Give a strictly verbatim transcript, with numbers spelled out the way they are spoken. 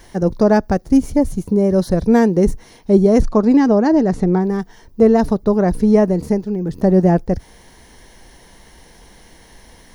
La doctora Patricia Cisneros Hernández, ella es coordinadora de la Semana de la Fotografía del Centro Universitario de Arte.